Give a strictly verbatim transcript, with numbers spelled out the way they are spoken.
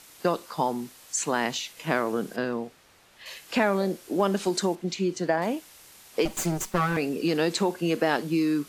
dot com slash Carolyn Earl. Carolyn, wonderful talking to you today. It's inspiring, you know, talking about you